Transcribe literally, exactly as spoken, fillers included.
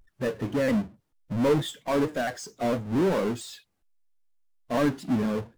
that, again, most artifacts of wars aren't, you know,